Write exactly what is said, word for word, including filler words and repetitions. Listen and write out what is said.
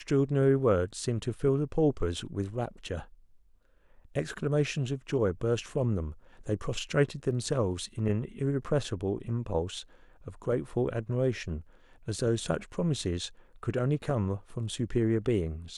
Extraordinary words seemed to fill the paupers with rapture. Exclamations of joy burst from them. They prostrated themselves in an irrepressible impulse of grateful admiration, as though such promises could only come from superior beings.